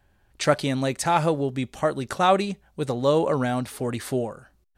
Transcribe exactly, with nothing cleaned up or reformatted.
Truckee and Lake Tahoe will be partly cloudy with a low around forty-four.